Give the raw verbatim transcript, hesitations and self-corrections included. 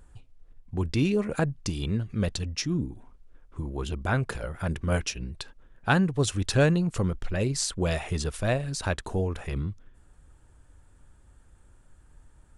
Budīr ad-Dīn met a Jew who was a banker and merchant, and was returning from a place where his affairs had called him.